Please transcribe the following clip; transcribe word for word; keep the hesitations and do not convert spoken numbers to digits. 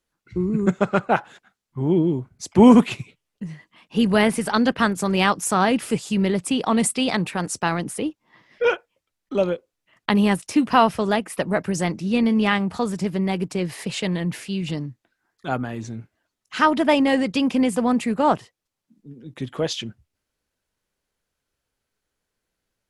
Ooh. Ooh, spooky. He wears his underpants on the outside for humility, honesty, and transparency. Love it. And he has two powerful legs that represent yin and yang, positive and negative, fission and fusion. Amazing. How do they know that Dinkin is the one true God? Good question.